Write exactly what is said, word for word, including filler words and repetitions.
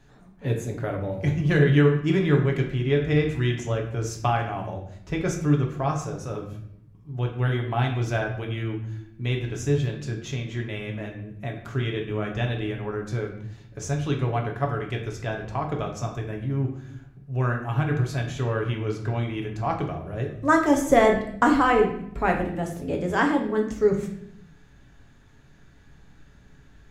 It's incredible. your your even your Wikipedia page reads like this spy novel. Take us through the process of what where your mind was at when you made the decision to change your name and, and create a new identity in order to essentially go undercover to get this guy to talk about something that you weren't one hundred percent sure he was going to even talk about, right? Like I said, I hired private investigators. I had went through